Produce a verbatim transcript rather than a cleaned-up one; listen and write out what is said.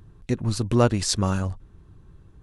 It was a bloody smile.